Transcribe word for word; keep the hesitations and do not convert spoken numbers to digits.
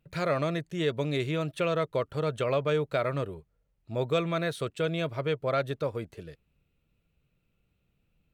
ମରାଠା ରଣନୀତି ଏବଂ ଏହି ଅଞ୍ଚଳର କଠୋର ଜଳବାୟୁ କାରଣରୁ ମୋଗଲମାନେ ଶୋଚନୀୟ ଭାବେ ପରାଜିତ ହୋଇଥିଲେ ।